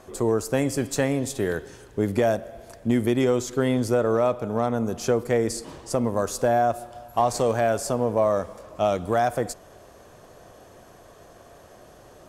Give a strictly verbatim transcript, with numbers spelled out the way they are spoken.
Tours. Things have changed here. We've got new video screens that are up and running that showcase some of our staff. Also has some of our uh, graphics.